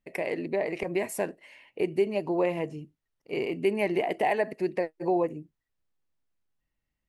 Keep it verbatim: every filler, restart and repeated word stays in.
ك- اللي بي- اللي كان بيحصل، الدنيا جواها دي، الدنيا اللي اتقلبت وانت جوه دي.